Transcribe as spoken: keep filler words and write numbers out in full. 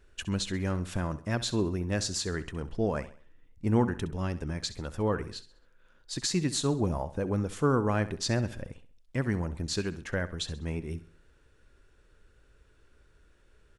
which Mister Young found absolutely necessary to employ in order to blind the Mexican authorities, succeeded so well that when the fur arrived at Santa Fe, everyone considered the trappers had made a